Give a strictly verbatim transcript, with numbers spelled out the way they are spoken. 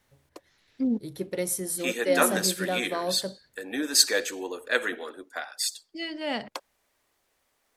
E que precisou He had ter done essa this for years reviravolta. and knew the schedule of everyone who passed. 对对对